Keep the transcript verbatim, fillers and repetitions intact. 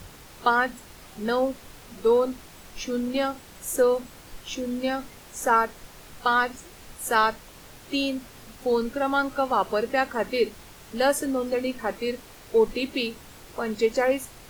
पांच णव दोन शुन्य स शुन्य सात पांच सात तीन फोन क्रमांक वापरप्या खातीर लस नोंदणी खातीर ओ टी पी पंचेचाळीस